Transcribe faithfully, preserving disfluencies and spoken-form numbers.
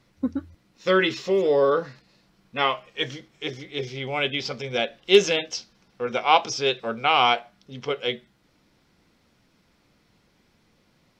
thirty-four. Now, if you, if if you want to do something that isn't, or the opposite, or not, you put a